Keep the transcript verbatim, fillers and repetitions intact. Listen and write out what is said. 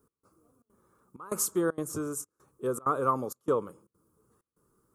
My experiences is it almost killed me.